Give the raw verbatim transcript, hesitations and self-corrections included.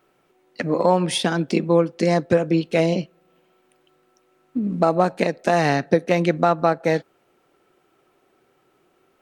जब ओम शांति बोलते हैं फिर अभी कहें बाबा कहता है, फिर कहेंगे बाबा कहता